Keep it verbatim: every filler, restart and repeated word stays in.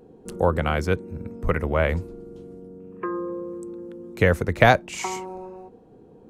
organize it, and put it away. Care for the catch.